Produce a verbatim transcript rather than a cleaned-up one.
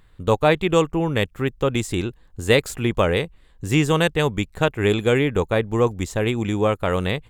ডকাইতি দলটোৰ নেতৃত্ব দিছিল জেক স্লিপাৰে, যিজনে তেওঁ বিখ্যাত ৰেলগাড়ীৰ ডকাইতবোৰক বিচাৰি উলিওৱাৰ কাৰণে